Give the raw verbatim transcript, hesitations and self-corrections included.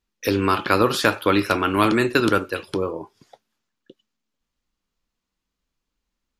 El marcador se actualiza manualmente durante el juego.